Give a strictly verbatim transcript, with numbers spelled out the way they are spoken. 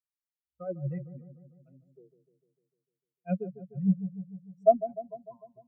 Try the next one. As it is, sometimes